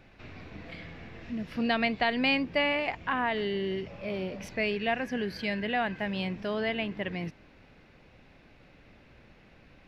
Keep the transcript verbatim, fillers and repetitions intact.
Bueno, fundamentalmente, al eh, expedir la resolución de levantamiento de la intervención